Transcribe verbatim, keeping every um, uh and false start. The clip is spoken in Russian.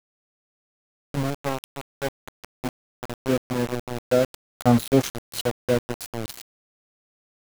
Мы должны результат к концу шестьдесят пятой сессии.